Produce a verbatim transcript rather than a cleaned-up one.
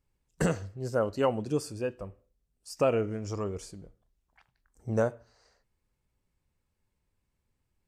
не знаю, вот я умудрился взять там старый Range Rover себе, да,